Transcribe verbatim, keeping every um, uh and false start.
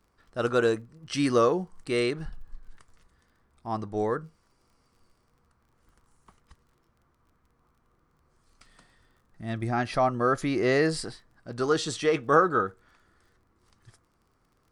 That'll go to G-Lo, Gabe, on the board. And behind Sean Murphy is a delicious Jake Burger.